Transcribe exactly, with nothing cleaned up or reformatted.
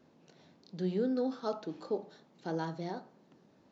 Do YOU know How to Cook Falafel